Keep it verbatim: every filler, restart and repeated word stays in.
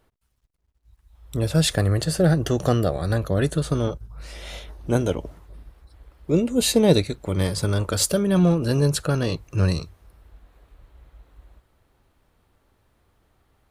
いや、確かにめっちゃそれは同感だわ。なんか割とその、なんだろう。運動してないと結構ね、そのなんかスタミナも全然使わないのに、